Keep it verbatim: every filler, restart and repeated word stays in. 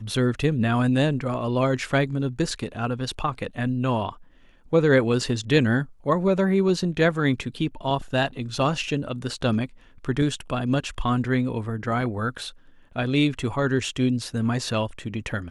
observed him now and then draw a large fragment of biscuit out of his pocket and gnaw, whether it was his dinner, or whether he was endeavoring to keep off that exhaustion of the stomach produced by much pondering over dry works, I leave to harder students than myself to determine.